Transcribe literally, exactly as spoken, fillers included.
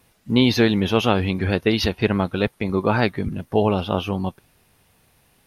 Nii sõlmis osaühing ühe teise firmaga lepingu kahekümne Poolas asuma